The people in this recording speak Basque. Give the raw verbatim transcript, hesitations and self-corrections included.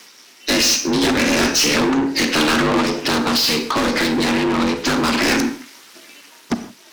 Ez mila bederatziehun eta laurogeita hamaseiko ekainaren hogeita hamarrean.